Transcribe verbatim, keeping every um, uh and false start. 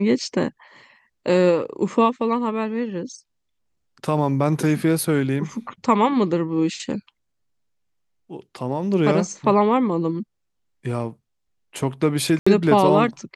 geç de. Ee, Ufuk'a falan haber veririz. Tamam, ben Ufuk, Tevfik'e söyleyeyim. Ufuk tamam mıdır bu işe? O, tamamdır ya. Parası falan var mı adamın? Ya çok da bir şey Bir de değil bilet pahalı al. artık.